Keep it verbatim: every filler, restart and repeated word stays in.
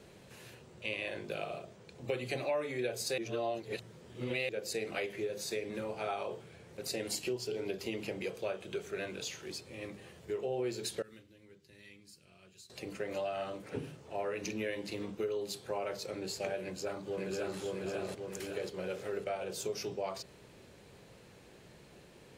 And uh, but you can argue that same that same I P, that same know-how, that same skill set in the team can be applied to different industries. And we're always experimenting with things, uh, just tinkering around. Our engineering team builds products on the side. An example, an example, an example, and you guys might have heard about it, Social Box.